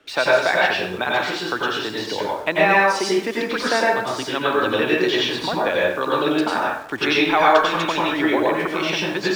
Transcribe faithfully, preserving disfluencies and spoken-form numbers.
satisfaction with mattresses purchased in store. And now, save fifty percent on Sleep Number limited edition smart bed for a limited time. For J D Power twenty twenty-three award information, visit